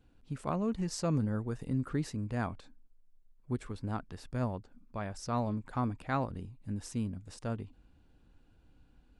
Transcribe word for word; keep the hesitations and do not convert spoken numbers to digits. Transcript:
He followed his summoner with increasing doubt, which was not dispelled by a solemn comicality in the scene of the study.